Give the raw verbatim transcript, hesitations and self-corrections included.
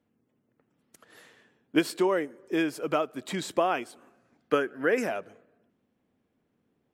This story is about the two spies, but Rahab